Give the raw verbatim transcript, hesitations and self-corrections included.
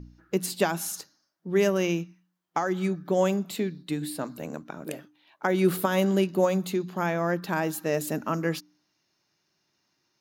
It's just really, are you going to do something about it? Yeah. Are you finally going to prioritize this and understand